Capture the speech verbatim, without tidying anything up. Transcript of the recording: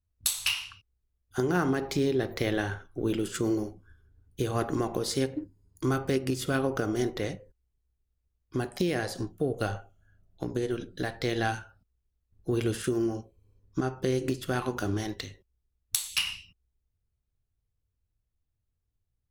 Anga ma tye latela wil ocungu i ot moko cik ma pe gicwako gamente, Mathias Mpuga obedo latela wil ocungu ma pe gicwako gamente.